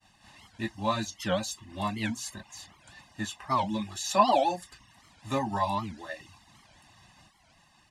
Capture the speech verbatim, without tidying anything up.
It was just one instance. His problem was solved the wrong way.